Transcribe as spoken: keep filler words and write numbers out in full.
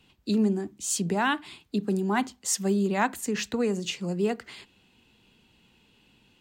именно себя и понимать свои реакции, что я за человек.